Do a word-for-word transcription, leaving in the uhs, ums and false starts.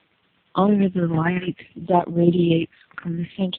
all over the light that radiates from the center